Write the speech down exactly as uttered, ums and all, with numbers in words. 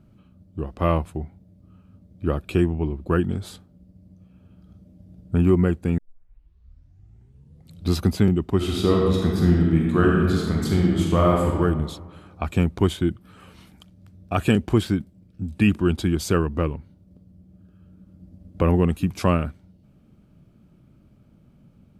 You are powerful. You are capable of greatness. And you'll make things. Just continue to push yourself. Just continue to be great. Just continue to strive for greatness. I can't push it. I can't push it deeper into your cerebellum. But I'm going to keep trying.